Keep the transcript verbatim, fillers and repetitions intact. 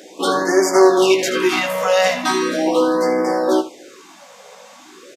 There's no need to be afraid.